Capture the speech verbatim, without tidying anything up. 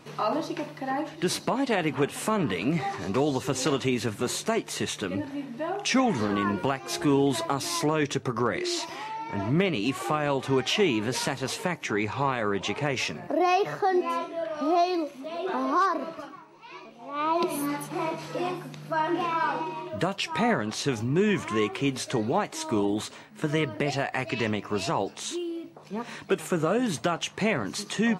Despite adequate funding and all the facilities of the state system, children in black schools are slow to progress, and many fail to achieve a satisfactory higher education. Regent heel hard. Dutch parents have moved their kids to white schools for their better academic results. But for those Dutch parents too